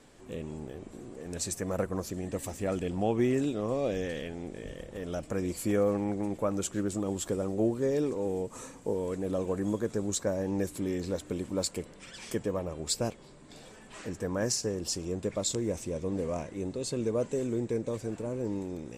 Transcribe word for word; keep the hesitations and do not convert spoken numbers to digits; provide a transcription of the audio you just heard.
en, en el sistema de reconocimiento facial del móvil, ¿no? en, en la predicción cuando escribes una búsqueda en Google o, o en el algoritmo que te busca en Netflix las películas que, que te van a gustar. El tema es el siguiente paso y hacia dónde va. Y entonces el debate lo he intentado centrar en,